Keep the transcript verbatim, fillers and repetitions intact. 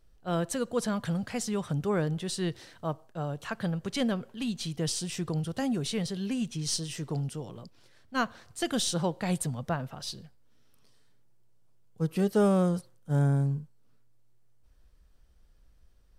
呃，这个过程可能开始有很多人就是呃呃，他可能不见得立即的失去工作，但有些人是立即失去工作了。那这个时候该怎么办？法师，我觉得，嗯，